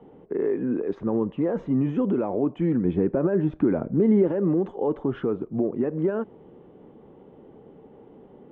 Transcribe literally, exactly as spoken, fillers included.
ça n'en montre rien, c'est une usure de la rotule, mais j'avais pas mal jusque-là. Mais l'I R M montre autre chose. Bon, il y a bien